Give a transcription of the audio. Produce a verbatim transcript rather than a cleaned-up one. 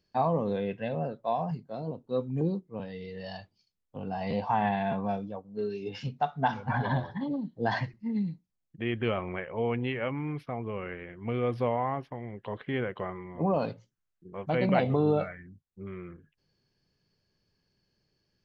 Đó rồi nếu là có thì có là cơm nước rồi à, rồi lại hòa vào dòng người tấp nập Đúng rồi, là đi đường lại ô nhiễm, xong rồi mưa gió, xong có khi lại còn đúng rồi. nó Mấy gây cái ngày bệnh mưa, này. Ừ.